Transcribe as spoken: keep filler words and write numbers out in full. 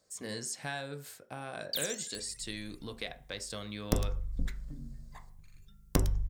listeners have uh, urged us to look at based on your